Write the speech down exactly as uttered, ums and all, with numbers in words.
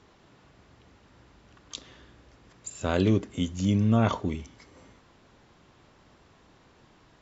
салют иди нахуй